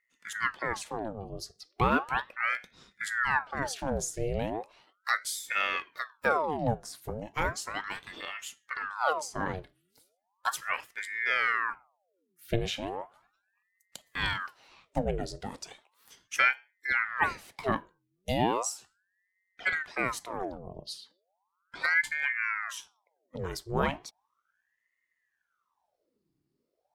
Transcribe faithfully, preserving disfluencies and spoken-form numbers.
It's no place for the walls. It's perfect, right? It's no place for the ceiling. And so, the door looks for outside windows, but outside. That's rough, isn't it? Finishing. And the windows are dirty. So, the roof cap is put in plaster on the walls. Nice white.